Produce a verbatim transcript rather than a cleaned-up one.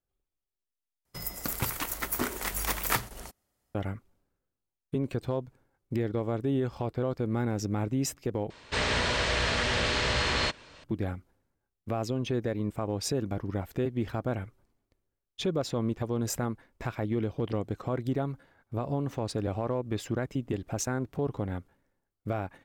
دارم. این کتاب گردآورده خاطرات من از مردی است که با بودم و از آنچه در این فواصل بر او رفته بیخبرم. چه بسا می توانستم تخیل خود را به کار گیرم و آن فاصله ها را به صورتی دلپسند پر کنم و